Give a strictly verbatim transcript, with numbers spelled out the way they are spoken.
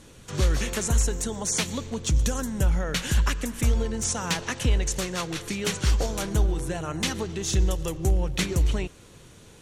Cause I said to myself, look what you've done to her. I can feel it inside, I can't explain how it feels. All I know is that I'll never dish another raw deal plain.